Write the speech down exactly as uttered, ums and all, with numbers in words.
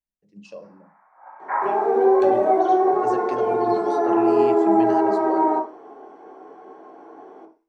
ان شاء الله. لازم كده برضه نختار ليه فيلمين على ذوقك.